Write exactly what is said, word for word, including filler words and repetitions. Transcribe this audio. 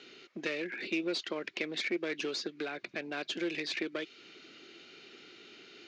There, he was taught chemistry by Joseph Black and natural history by